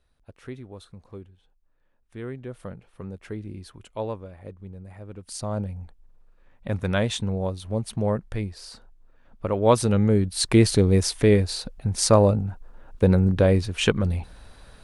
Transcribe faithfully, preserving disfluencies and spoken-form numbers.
a treaty was concluded, very different from the treaties which Oliver had been in the habit of signing, and the nation was once more at peace, but it was in a mood scarcely less fierce and sullen than in the days of Shipmoney.